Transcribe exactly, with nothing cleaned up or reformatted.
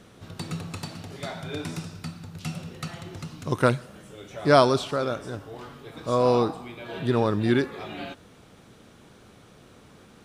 We got this. Okay. Yeah, let's try that. Yeah. Oh, you don't want to mute it?